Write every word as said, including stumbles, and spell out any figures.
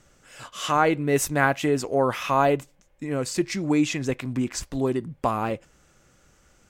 hide mismatches or hide, you know, situations that can be exploited by